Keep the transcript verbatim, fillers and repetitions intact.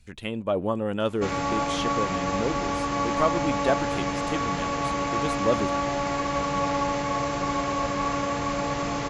entertained by one or another of the big shipowning nobles, they probably deprecate his table manners, but they just love his